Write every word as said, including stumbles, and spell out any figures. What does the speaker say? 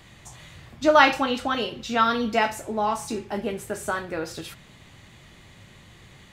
July twenty twenty, Johnny Depp's lawsuit against the Sun goes to trial.